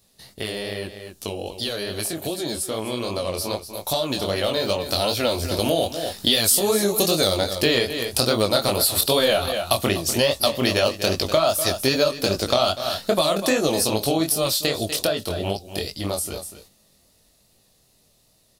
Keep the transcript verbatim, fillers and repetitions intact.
えー、っといやいや別に個人で使うものなんだからその管理とかいらねえだろって話なんですけども、いやそういうことではなくて、例えば中のソフトウェアアプリですね、アプリであったりとか設定であったりとか、やっぱある程度のその統一はしておきたいと思っています。